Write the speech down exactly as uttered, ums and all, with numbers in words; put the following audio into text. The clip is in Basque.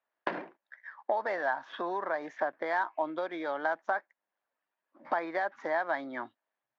Hobe da zuhurra izatea ondorio latzak pairatzea baino.